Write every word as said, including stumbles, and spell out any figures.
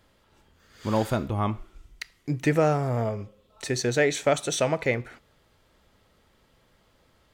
Hvornår fandt du ham? Det var til C S A's første sommercamp.